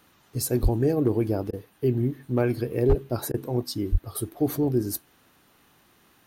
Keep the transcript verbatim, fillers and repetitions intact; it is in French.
Et sa grand'mère le regardait, émue, malgré elle, par cet entier, par ce profond désespoir.